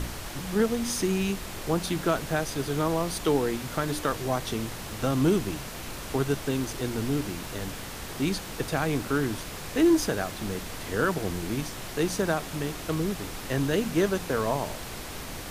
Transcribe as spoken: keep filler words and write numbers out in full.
really see, once you've gotten past this, there's not a lot of story, you kind of start watching the movie for the things in the movie. And these Italian crews, they didn't set out to make terrible movies. They set out to make a movie, and they give it their all.